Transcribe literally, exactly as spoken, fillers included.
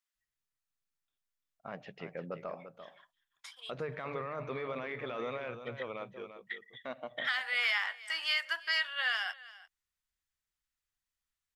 अच्छा ठीक है, बताओ बताओ। अच्छा एक काम करो ना, तुम ही बना के खिला दो ना यार, तुम अच्छा बनाती हो तो। अरे यार, तो ये तो फिर